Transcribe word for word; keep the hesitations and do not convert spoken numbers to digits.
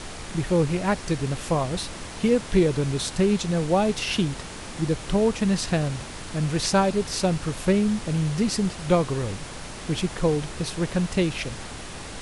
Before he acted in a farce, he appeared on the stage in a white sheet with a torch in his hand, and recited some profane and indecent doggerel, which he called his recantation.